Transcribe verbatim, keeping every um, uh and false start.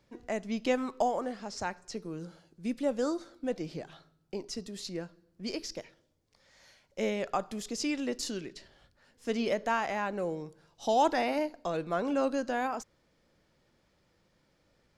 At vi gennem årene har sagt til Gud, vi bliver ved med det her, indtil du siger, vi ikke skal. Øh, og du skal sige det lidt tydeligt, fordi at der er nogle hårde dage og mange lukkede døre.